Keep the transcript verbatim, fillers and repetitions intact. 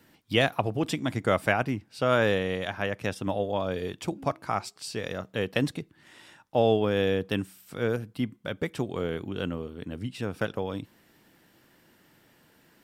Ja, apropos ting, man kan gøre færdig, så øh, har jeg kastet mig over øh, to podcast-serier, øh, danske, og øh, den, øh, de er begge to øh, ud af noget, en avis, jeg faldt over i.